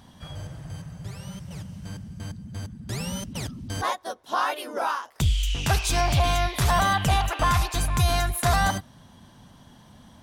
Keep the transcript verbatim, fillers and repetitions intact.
Let the party rock. Put your hands up, everybody just dance up.